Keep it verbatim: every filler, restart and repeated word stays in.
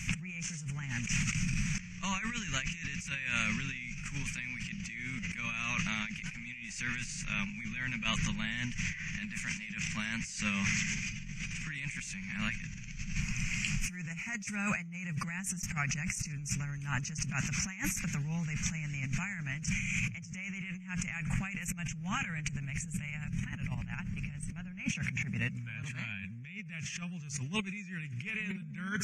three acres of land. Oh, I really like it. It's a uh, really cool thing we could do. Go out, uh, get community service. Um, we learn about the land and different native plants, so it's pretty interesting. I like it. Through the Hedgerow and Native Grasses Project, students learn not just about the plants, but the role they play in the environment. And today they didn't have to add quite as much water into the mix as they uh, planted all that because Mother Nature contributed. That's right. Made that shovel just a little bit easier to get in the dirt.